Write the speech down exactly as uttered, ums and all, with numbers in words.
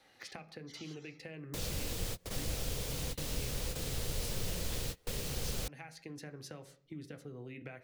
top ten team in the Big Ten. Haskins had himself, he was definitely the lead back.